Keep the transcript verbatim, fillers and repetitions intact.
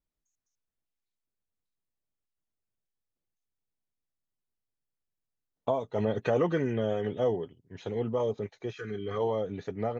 اه كمان كلوجن، آه، من الاول، مش هنقول بقى اوثنتيكيشن اللي هو اللي في دماغنا.